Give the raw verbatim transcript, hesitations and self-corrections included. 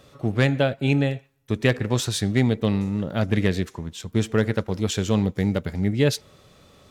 κουβέντα είναι το τι ακριβώς θα συμβεί με τον Αντρίγια Ζίβκοβιτς, ο οποίος προέρχεται από δύο σεζόν με πενήντα παιχνίδια.